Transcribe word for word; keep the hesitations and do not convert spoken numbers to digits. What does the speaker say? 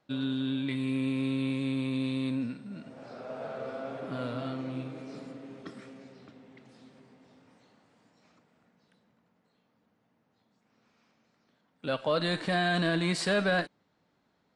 آمين. لقد كان لسبأ